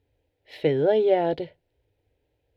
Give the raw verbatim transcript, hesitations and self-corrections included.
faderhjerte.